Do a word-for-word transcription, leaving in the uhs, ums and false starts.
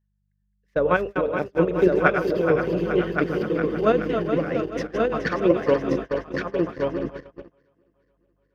So I, I, when we think about photography, because words are right, are coming from, coming from